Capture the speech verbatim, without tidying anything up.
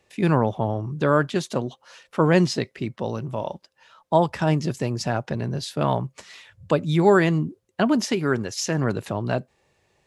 funeral home. There are just a forensic people involved. All kinds of things happen in this film, but you're in, I wouldn't say you're in the center of the film. That